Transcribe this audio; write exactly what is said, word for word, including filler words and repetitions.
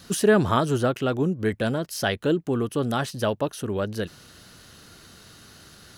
दुसऱ्या म्हाझुजाक लागून ब्रिटनांत सायकल पोलोचो नाश जावपाक सुरवात जाली.